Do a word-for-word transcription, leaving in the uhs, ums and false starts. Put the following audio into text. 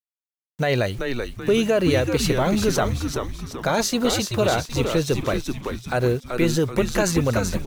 नायलाय बै गारिया बेसेबां गोजाम गासिबो सिटफोरा जिफ्लेजोब्बाय आरो बे जोबोद गाज्रि मोनामदों